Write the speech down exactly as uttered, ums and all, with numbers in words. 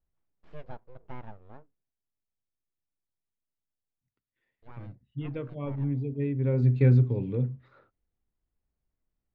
Yani Seedap abimize de birazcık yazık oldu.